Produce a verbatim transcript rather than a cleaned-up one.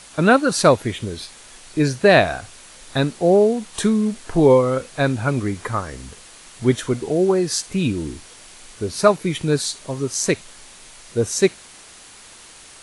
Another selfishness is there, an all too poor and hungry kind, which would always steal, the selfishness of the sick, the sick